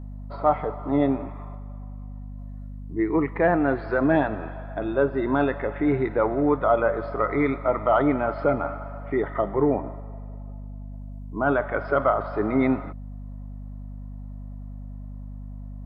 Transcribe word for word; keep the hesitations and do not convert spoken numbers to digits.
صح اتنين بيقول كان الزمان الذي ملك فيه داود على إسرائيل أربعين سنة في حبرون، ملك سبع سنين